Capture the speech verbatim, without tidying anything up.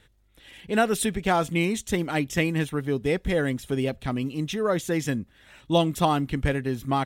In other supercars news, Team eighteen has revealed their pairings for the upcoming Enduro season. Long-time competitors Mark